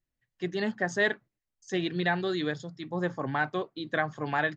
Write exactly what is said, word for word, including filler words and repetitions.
¿Qué tienes que hacer? Seguir mirando diversos tipos de formato y transformar el